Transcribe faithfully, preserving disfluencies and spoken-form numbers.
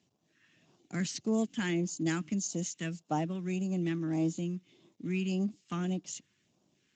Our school times now consist of Bible reading and memorizing, reading, phonics,